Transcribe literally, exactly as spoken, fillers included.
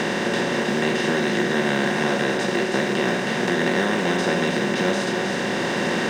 and make sure that you're going to have it to get that gap. You're going to go on one side, make an adjustment.